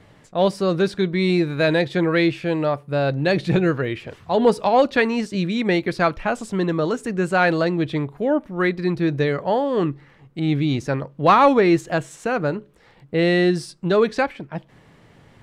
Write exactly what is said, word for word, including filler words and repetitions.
Also, this could be the next generation of the next generation. Almost all Chinese E V makers have Tesla's minimalistic design language incorporated into their own E Vs, and Huawei's S seven is no exception. I